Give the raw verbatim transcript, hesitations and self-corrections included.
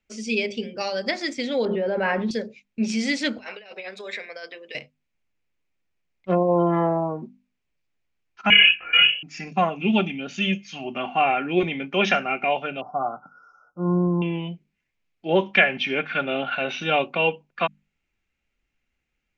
其实也挺高的。但是其实我觉得吧，就是你其实是管不了别人做什么的，对不对？嗯，情况，如果你们是一组的话，如果你们都想拿高分的话，嗯，我感觉可能还是要高高